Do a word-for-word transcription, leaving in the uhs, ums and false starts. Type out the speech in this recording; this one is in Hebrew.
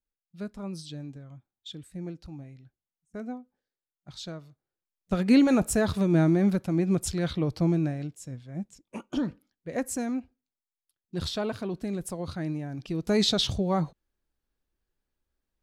וטרנסג'נדר של פימייל טו מייל. בסדר? עכשיו, תרגיל מנצח ומהמם ותמיד מצליח לאותו מנהל צוות, בעצם נכשל לחלוטין לצורך העניין, כי אותה אישה שחורה